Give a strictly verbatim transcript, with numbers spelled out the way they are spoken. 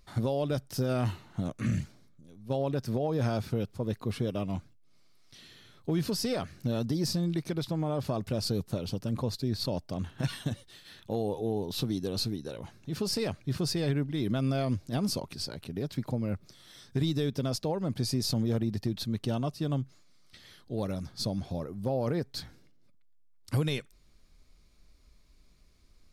valet eh, valet var ju här för ett par veckor sedan och, och vi får se. Dieseln lyckades de i alla fall pressa upp här så att den kostar ju satan och, och så vidare och så vidare. Vi får se, vi får se hur det blir. Men eh, en sak är säker, det är att vi kommer rida ut den här stormen precis som vi har ridit ut så mycket annat genom åren som har varit. Hörrni,